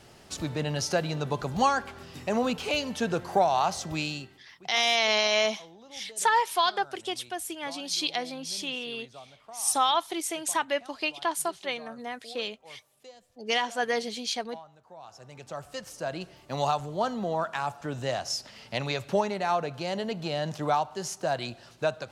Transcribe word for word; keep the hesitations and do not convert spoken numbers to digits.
We've been in a study in the book of Mark, and when we came to the cross, we... É... Sabe, é foda porque, tipo assim, a gente, a gente sofre sem saber por que que tá sofrendo, né? Porque, graças a Deus, a gente é muito... I think it's our fifth study, and we'll have one more after this. And we have pointed out again and again throughout this study that the